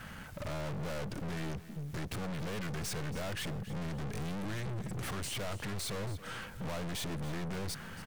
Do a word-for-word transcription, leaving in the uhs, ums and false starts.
uh, that they they told me later, they said it actually made them angry, the first chapter or so. Why we should even read this?